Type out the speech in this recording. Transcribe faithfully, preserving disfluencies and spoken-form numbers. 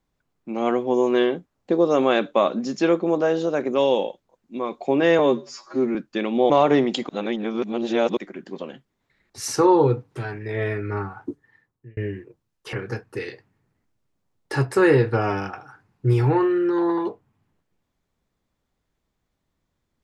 なるほどね。ってことは、まあやっぱ実力も大事だけど、まあコネを作るっていうのも、まあある意味結構だね、マネージャーってくるってことね。そうだね、まあ、うん。けど、だって、例えば、日本の